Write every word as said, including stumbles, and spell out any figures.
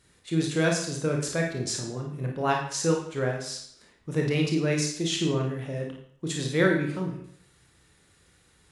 She was dressed as though expecting someone, in a black silk dress, with a dainty lace fichu on her head, which was very becoming.